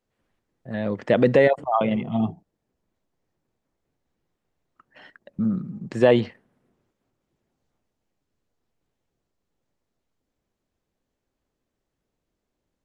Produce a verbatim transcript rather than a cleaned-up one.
آه وبتاع بدي يرفعه يعني اه. م- زي.